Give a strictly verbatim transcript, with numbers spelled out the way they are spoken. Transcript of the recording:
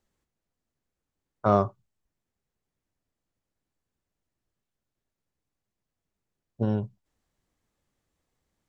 اه. امم.